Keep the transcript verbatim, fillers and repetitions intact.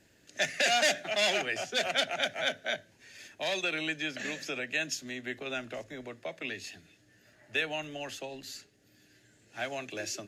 Always. All the religious groups are against me because I'm talking about population. They want more souls, I want less.